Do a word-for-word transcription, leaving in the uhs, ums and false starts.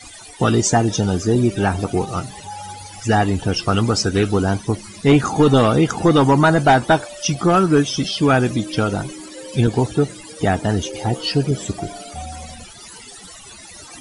بالای سر جنازه یک رحل قرآن. زرین تاج خانم با صدای بلند گفت ای خدا ای خدا با من بدبخت چیکار داشتی شوهر بیچاره‌ام. اینو گفت و گردنش کج شد و سکوت.